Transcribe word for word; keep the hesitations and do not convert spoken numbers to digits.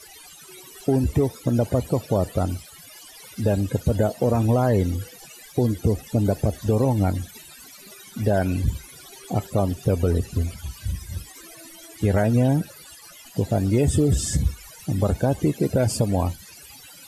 untuk mendapat kekuatan, dan kepada orang lain untuk mendapat dorongan dan accountability. Kiranya Tuhan Yesus memberkati kita semua